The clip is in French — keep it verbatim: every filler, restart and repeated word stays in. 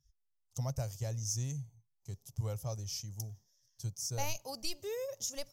comment tu as réalisé que tu pouvais le faire de chez vous, tout ça? Ben, au début, je voulais